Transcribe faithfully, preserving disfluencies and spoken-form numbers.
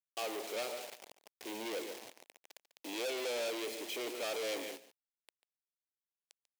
a lucrat prin el. El este cel care